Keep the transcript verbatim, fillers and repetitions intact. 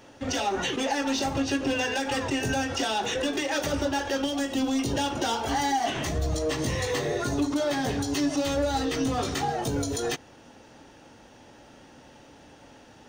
We aim a shop and shoot till I look at the luncher. To be a person at the moment we stop that. Eh, it's alright,